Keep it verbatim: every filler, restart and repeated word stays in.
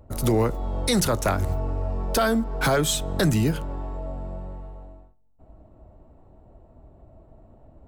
door Intratuin. Tuin, huis en dier.